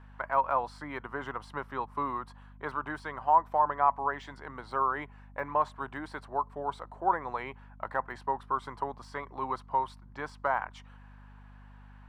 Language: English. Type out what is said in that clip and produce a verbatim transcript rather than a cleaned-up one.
L L C, a division of Smithfield Foods, is reducing hog farming operations in Missouri and must reduce its workforce accordingly, a company spokesperson told the Saint Louis Post-Dispatch.